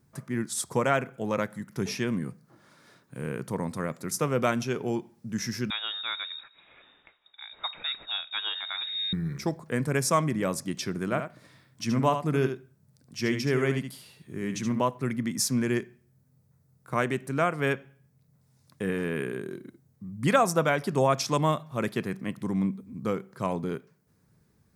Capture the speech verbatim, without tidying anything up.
artık bir skorer olarak yük taşıyamıyor e, Toronto Raptors'ta ve bence o düşüşü hmm. çok enteresan bir yaz geçirdiler. Jimmy, Jimmy Butler'ı, J J Redick, e, Jimmy Butler gibi isimleri kaybettiler ve e, biraz da belki doğaçlama hareket etmek durumunda kaldı